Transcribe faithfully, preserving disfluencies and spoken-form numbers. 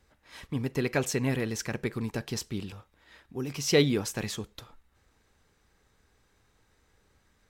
Mi mette le calze nere e le scarpe con i tacchi a spillo. Vuole che sia io a stare sotto.